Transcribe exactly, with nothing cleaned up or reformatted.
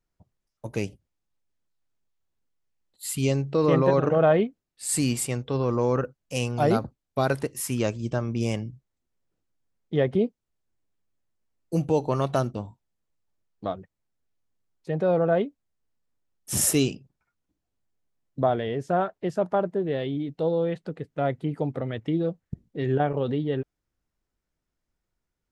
Ok. Siento ¿Sientes dolor, dolor ahí? sí, siento dolor en ¿Ahí? la parte, sí, aquí también. ¿Y aquí? Un poco, no tanto. Vale. ¿Sientes dolor ahí? Sí, Vale, esa, esa parte de ahí, todo esto que está aquí comprometido, es la rodilla. el-